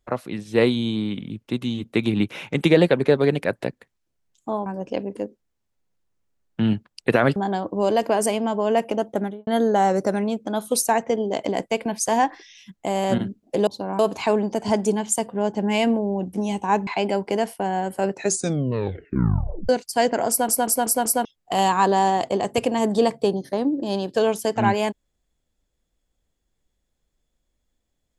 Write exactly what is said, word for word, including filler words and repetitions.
يعرف ازاي يبتدي يتجه ليه. انت جالك قبل كده باجنك اتاك؟ اه، عجبت لي قبل كده. امم اتعاملت. ما انا بقول لك بقى، زي ما بقول لك كده، بتمارين ال... بتمارين التنفس ساعة ال... الاتاك نفسها. آه، امم اللي هو بصراحة هو بتحاول ان انت تهدي نفسك، اللي هو تمام والدنيا هتعدي حاجة وكده، ف... فبتحس ان تقدر تسيطر اصلا اصلا اصلا اصلا, أصلاً آه على الاتاك انها تجيلك تاني، فاهم؟ يعني بتقدر تسيطر امم عليها.